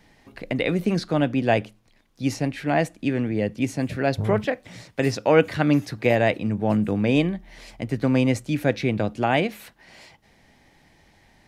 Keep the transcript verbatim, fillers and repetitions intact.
And everything's going to be like decentralized, even via decentralized mm. project, but it's all coming together in one domain. And the domain is DeFi chain dot live.